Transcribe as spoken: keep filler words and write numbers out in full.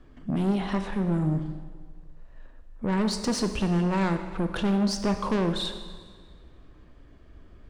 may have her own. Rouse discipline aloud proclaims their cause.